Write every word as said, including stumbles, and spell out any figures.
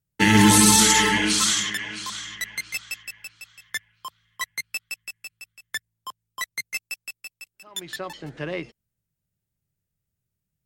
Tell me something today.